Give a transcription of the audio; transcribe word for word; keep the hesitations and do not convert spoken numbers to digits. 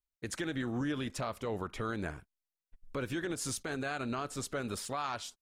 It's going to be really tough to overturn that. But if you're going to suspend that and not suspend the slash,